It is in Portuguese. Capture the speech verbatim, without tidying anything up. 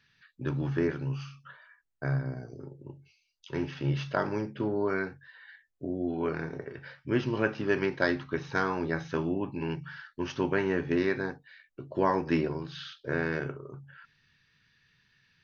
de governos. Uh, enfim, está muito... Uh, o, uh, mesmo relativamente à educação e à saúde, não, não estou bem a ver qual deles... Uh,